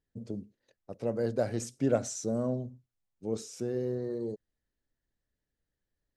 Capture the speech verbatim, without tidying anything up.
através da respiração, você